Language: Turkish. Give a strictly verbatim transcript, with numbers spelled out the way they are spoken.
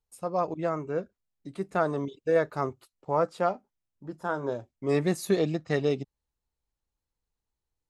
Sabah uyandı. İki tane mide yakan poğaça, bir tane meyve suyu elli T L'ye gitti.